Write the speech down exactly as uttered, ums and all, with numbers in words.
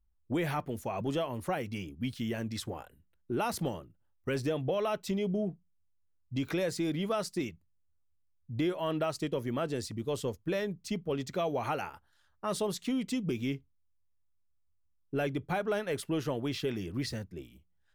wey happen for Abuja on Friday, Wike yarn dis one. Last month, President Bola Tinubu declare say Rivers State dey under state of emergency because of plenty political wahala and some security gbege, like the pipeline explosion wey shele recently.